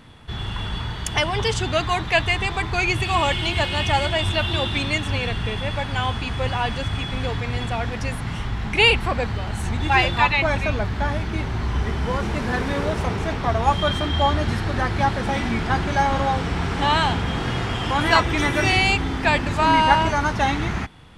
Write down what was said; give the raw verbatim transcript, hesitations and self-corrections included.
I won't say sugar coat करते थे, but कोई किसी को हर्ट नहीं करना चाहता था, इसलिए अपने ओपिनियंस नहीं रखते थे. But now people are just keeping the opinions out, which is great for big boss. आपको ऐसा लगता है कि बिग बॉस के घर में वो सबसे कड़वा पर्सन कौन है, जिसको जाके आप ऐसा ही मीठा खिलाए? और वो हाँ कौन है आपकी नजर में? कड़वा मीठा खिलाना चाहेंगे?